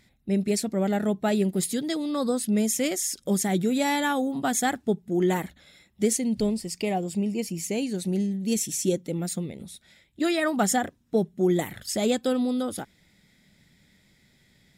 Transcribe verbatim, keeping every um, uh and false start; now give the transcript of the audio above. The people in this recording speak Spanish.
me empiezo a probar la ropa y en cuestión de uno o dos meses, o sea, yo ya era un bazar popular. De ese entonces, que era dos mil dieciséis, dos mil diecisiete más o menos. Yo ya era un bazar popular, o sea, ya todo el mundo, o sea,